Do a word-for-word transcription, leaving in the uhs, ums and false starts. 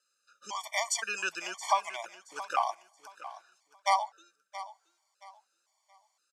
who have entered into the new covenant with God.